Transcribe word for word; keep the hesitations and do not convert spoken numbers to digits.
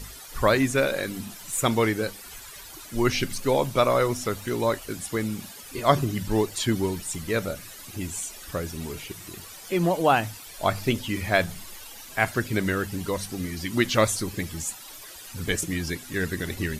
praiser and somebody that worships God, but I also feel like it's when I think he brought two worlds together, his praise and worship here. In what way? I think you had African American gospel music, which I still think is the best music you're ever going to hear in